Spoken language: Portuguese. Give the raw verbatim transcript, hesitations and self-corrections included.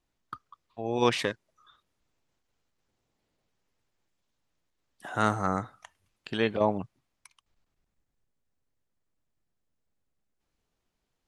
Poxa, aham, que legal, mano.